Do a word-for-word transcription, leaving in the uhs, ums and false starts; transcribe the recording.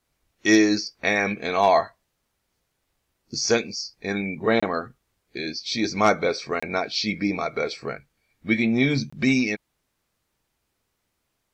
is, am, and are. The sentence in grammar is she is my best friend, not she be my best friend. We can use be in